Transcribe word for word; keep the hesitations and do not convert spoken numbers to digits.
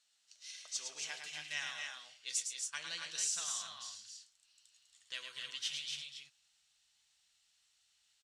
So what we have to do now is, is highlight the songs that we're going to be changing